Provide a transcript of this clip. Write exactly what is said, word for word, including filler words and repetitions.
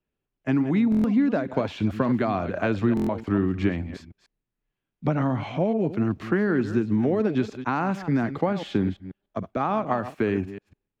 And we will hear that question from God as we walk through James. But our hope and our prayer is that more than just asking that question about our faith,